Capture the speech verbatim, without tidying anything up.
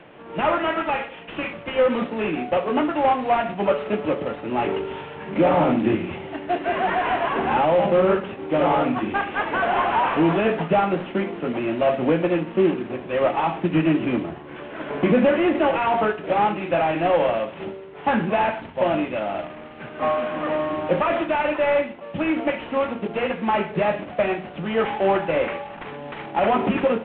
Now remember like Shakespeare or Mussolini, but remember it along the lines of a much simpler person like Gandhi. Albert Gandhi, who lived down the street from me and loved women and food as if they were oxygen and humor. Because there is no Albert Gandhi that I know of, and that's funny to us. If I should die today, please make sure that the date of my death spans three or four days. I want people to